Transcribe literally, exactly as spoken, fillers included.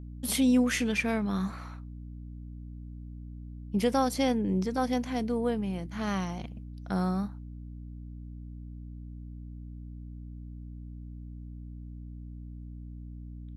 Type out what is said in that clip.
去医务室的事儿吗？你这道歉，你这道歉态度未免也太……嗯。